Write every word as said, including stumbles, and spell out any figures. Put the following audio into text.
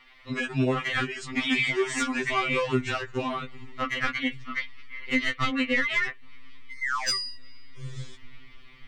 A bit more candies me, twenty-five dollar jackpot. Okay, okay, okay. Is it, are we there yet?